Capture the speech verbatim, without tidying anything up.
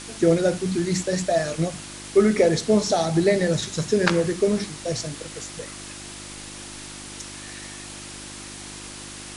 dal punto di vista esterno, colui che è responsabile nell'associazione non riconosciuta è sempre il presidente.